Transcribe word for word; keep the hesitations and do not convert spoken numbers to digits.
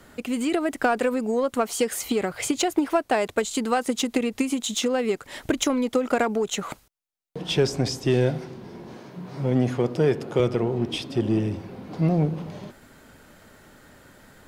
Ликвидировать кадровый голод во всех сферах. Сейчас не хватает почти двадцать четыре тысячи человек, причем не только рабочих. В частности, не хватает кадров учителей. Ну,